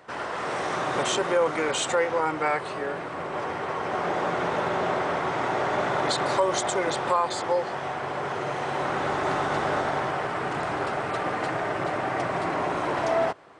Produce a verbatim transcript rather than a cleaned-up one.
I should be able to get a straight line back here. As close to it as possible.